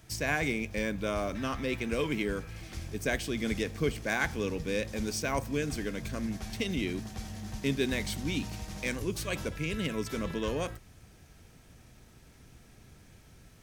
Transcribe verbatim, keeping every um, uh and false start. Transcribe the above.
sagging and uh, not making it over here, it's actually going to get pushed back a little bit, and the south winds are going to continue into next week. And it looks like the Panhandle is going to blow up